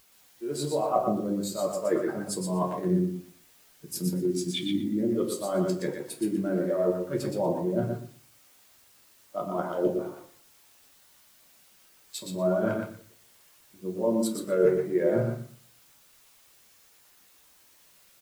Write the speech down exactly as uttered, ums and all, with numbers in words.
This is what happens when you start to like pencil mark in bits and pieces. You, you end up starting to get too many. I'll pick one here. That might help. Somewhere. The one's going to go here.